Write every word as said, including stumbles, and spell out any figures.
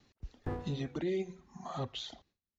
EasyBrain Maps